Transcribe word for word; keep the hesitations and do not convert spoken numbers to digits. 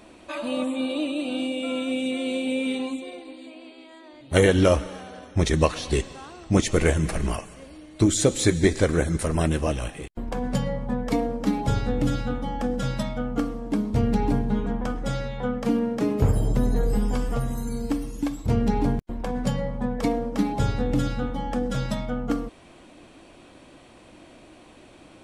ऐ अल्लाह मुझे बख्श दे, मुझ पर रहम फरमा, तू सबसे बेहतर रहम फरमाने वाला है।